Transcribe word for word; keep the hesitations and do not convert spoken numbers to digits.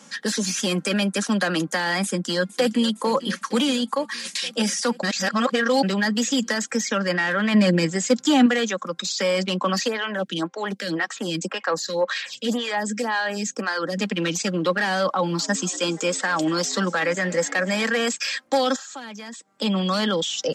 lo suficientemente fundamentada en sentido técnico y jurídico. Esto de unas visitas que se ordenaron en el mes de septiembre. Yo creo que ustedes bien conocieron en la opinión pública de un accidente que causó heridas graves, quemaduras de primer y segundo grado a unos asistentes a uno de estos lugares de Andrés Carne de Res por fallas en uno de los eh,